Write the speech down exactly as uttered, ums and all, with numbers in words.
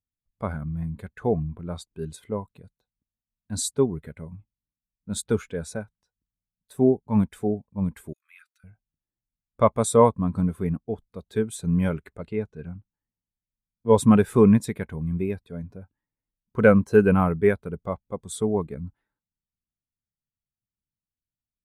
hem med en kartong på lastbilsflaket. En stor kartong. Den största jag sett. Två gånger två gånger två meter. Pappa sa att man kunde få in åttatusen mjölkpaket i den. Vad som hade funnits i kartongen vet jag inte. På den tiden arbetade pappa på sågen.